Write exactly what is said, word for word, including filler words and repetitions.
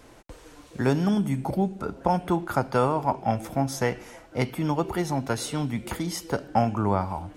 Le nom du groupe Pantocrator en français est une représentation du Christ en gloire.